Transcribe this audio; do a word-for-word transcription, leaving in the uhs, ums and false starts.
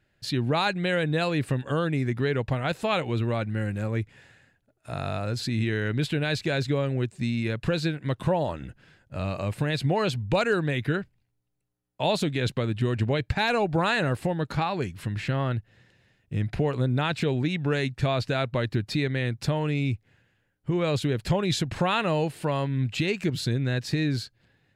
See, Rod Marinelli from Ernie, the great opponent. I thought it was Rod Marinelli. Uh, let's see here. Mister Nice Guy's going with the uh, President Macron uh, of France. Morris Buttermaker, also guessed by the Georgia boy. Pat O'Brien, our former colleague from Sean in Portland. Nacho Libre tossed out by Tortilla Man Tony. Who else do we have? Tony Soprano from Jacobson. That's his